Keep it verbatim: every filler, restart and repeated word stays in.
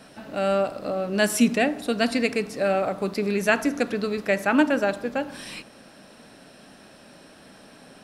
на сите, што значи дека ако цивилизацијска придобивка е самата заштита,